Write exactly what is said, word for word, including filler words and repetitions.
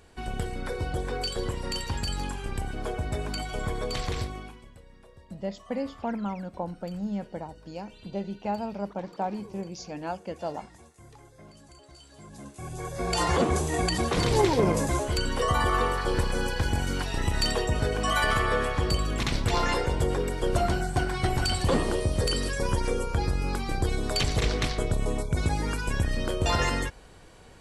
Després formà una companyia pròpia dedicada al repertori tradicional català.